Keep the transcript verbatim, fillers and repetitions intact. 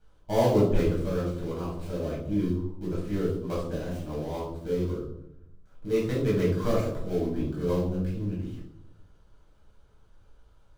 All would pay deference to an officer like you, with a fierce mustache and a long saber. They think they may crush a poor weeping girl with impunity.